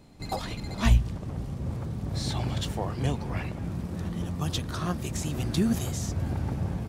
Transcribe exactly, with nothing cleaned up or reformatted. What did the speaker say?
Quiet, quiet. So much for a milk run. How did a bunch of convicts even do this?